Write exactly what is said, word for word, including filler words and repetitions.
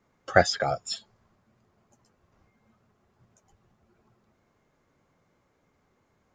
Prescott's.